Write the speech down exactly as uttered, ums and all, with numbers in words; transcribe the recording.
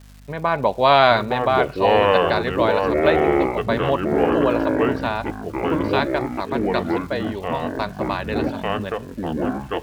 แม่บ้านบอกว่าแม่บ้านเขาจัดการเรียบร้อยแล้วครับไล่หนึ่งตกออกไปหมดตัวแล้วครับคุณลูกค้าคุณลูกค้าก็สามารถกลับขึ้นไปอยู่ห้องตามสบายได้แล้วครับเหมือน